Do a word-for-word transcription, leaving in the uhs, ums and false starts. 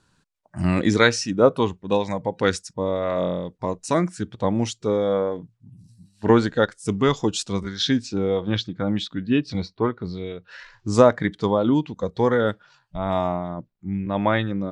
из России, да, тоже должна попасть по, под санкции, потому что вроде как ЦБ хочет разрешить внешнеэкономическую деятельность только за, за криптовалюту, которая а, намайнена